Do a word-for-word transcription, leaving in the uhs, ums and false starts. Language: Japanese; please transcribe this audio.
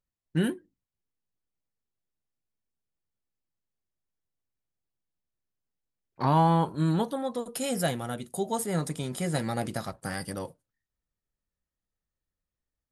んああー、うん、もともと経済学び、高校生の時に経済学びたかったんやけど、